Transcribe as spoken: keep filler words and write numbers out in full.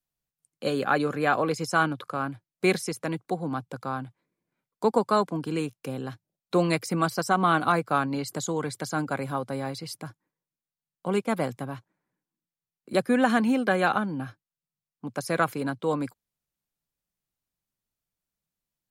Ei ajuria olisi saanutkaan, Pirssistä nyt puhumattakaan. Koko kaupunki liikkeellä, tungeksimassa samaan aikaan niistä suurista sankarihautajaisista. Oli käveltävä. Ja kyllähän Hilda ja Anna, mutta Serafina tuomi